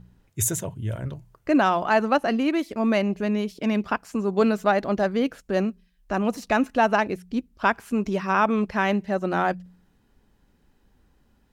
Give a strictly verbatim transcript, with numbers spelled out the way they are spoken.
Ist das auch Ihr Eindruck? Genau, also was erlebe ich im Moment, wenn ich in den Praxen so bundesweit unterwegs bin, dann muss ich ganz klar sagen, es gibt Praxen, die haben kein Personal.